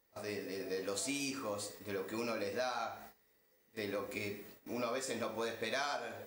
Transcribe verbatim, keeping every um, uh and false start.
de, de, de los hijos, de lo que uno les da, de lo que uno a veces no puede esperar.